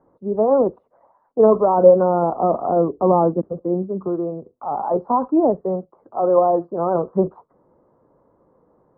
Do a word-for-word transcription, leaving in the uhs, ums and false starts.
to be there, which, you know, brought in a, a, a lot of different things, including uh, ice hockey. I think otherwise, you know, I don't think